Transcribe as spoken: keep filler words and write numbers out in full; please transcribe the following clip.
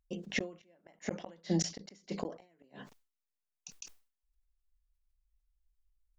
Georgia Metropolitan Statistical Area.